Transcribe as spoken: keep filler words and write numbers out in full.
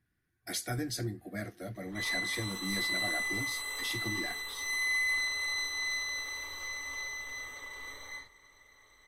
Està densament coberta per una xarxa de vies navegables, així com llacs.